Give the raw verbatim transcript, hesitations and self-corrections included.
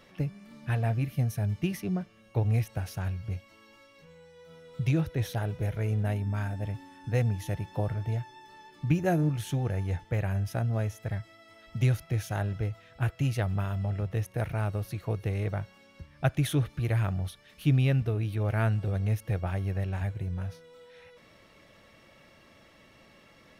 a la Virgen Santísima con esta salve. Dios te salve, Reina y Madre de misericordia, vida, dulzura y esperanza nuestra. Dios te salve, a ti llamamos los desterrados hijos de Eva, a ti suspiramos, gimiendo y llorando en este valle de lágrimas.